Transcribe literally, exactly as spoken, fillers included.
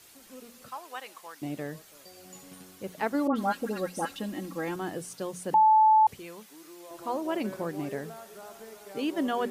Call a wedding coordinator. If everyone left at the reception and Grandma is still sitting in the pew, call a wedding coordinator. They even know what